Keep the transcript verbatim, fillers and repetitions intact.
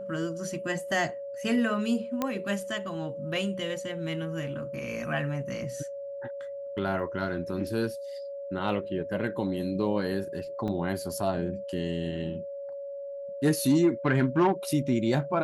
productos y cuesta, si es lo mismo y cuesta como veinte veces menos de lo que realmente es. Claro, claro. Entonces, nada, lo que yo te recomiendo es, es como eso, ¿sabes? Que, que sí, por ejemplo, si te irías para